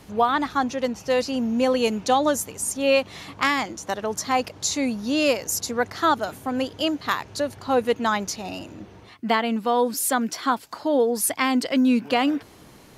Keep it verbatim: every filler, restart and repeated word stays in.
one hundred thirty million dollars this year, and that it'll take two years to recover from the impact of COVID nineteen. That involves some tough calls and a new game